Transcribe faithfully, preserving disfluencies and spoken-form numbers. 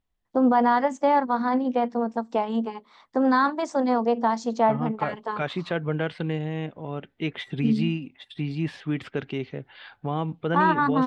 तुम बनारस गए और वहां नहीं गए तो मतलब क्या ही गए। तुम नाम भी सुने होगे काशी चाट हाँ, का, भंडार का। काशी चाट भंडार सुने हैं, और एक श्रीजी, हम्म। श्रीजी स्वीट्स करके एक है। वहाँ पता हाँ नहीं हाँ बहुत हाँ।